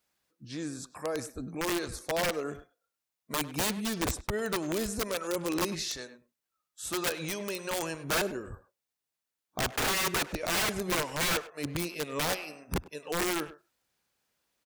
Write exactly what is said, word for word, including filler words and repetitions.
Jesus Christ, the glorious Father, may give you the spirit of wisdom and revelation so that you may know him better. I pray that the eyes of your heart may be enlightened in order